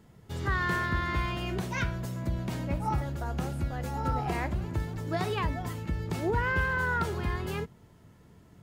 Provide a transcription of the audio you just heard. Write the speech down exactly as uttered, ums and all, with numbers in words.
Time! You guys see the bubbles floating through the air? William! Wow, William!